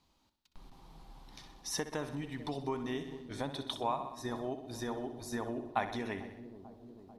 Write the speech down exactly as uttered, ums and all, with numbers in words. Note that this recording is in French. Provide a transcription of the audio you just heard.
sept avenue du Bourbonnais, vingt-trois, zéro zéro zéro à Guéret